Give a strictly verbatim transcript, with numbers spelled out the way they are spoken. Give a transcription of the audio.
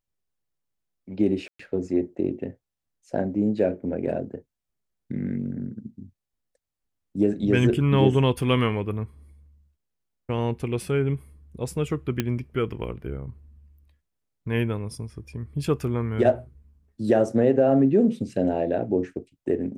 gelişmiş vaziyetteydi. Sen deyince aklıma geldi. Hmm. Yaz, yazı, Benimkinin ne yaz, olduğunu hatırlamıyorum adını. Şu an hatırlasaydım. Aslında çok da bilindik bir adı vardı ya. Neydi anasını satayım? Hiç hatırlamıyorum. ya, yazmaya devam ediyor musun sen hala boş vakitlerin